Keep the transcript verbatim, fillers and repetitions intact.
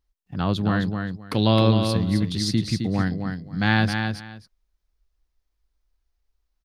and I was wearing, was wearing gloves, gloves, and you would just see people wearing, wearing masks. masks.